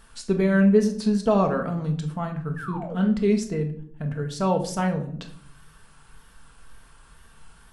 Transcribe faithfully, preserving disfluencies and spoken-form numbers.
The Baron visits his daughter only to find her food untasted and herself silent.